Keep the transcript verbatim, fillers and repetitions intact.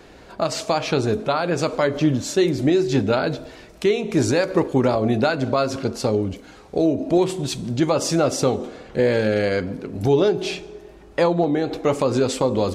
As faixas etárias a partir de seis meses de idade. Quem quiser procurar a unidade básica de saúde ou o posto de vacinação é, volante, é o momento para fazer a sua dose.